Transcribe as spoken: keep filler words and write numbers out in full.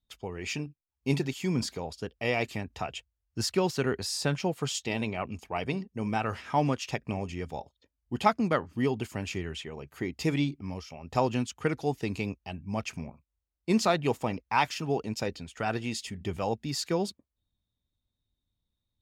exploration into the human skills that A I can't touch, the skills that are essential for standing out and thriving, no matter how much technology evolves. We're talking about real differentiators here, like creativity, emotional intelligence, critical thinking, and much more. Inside, you'll find actionable insights and strategies to develop these skills,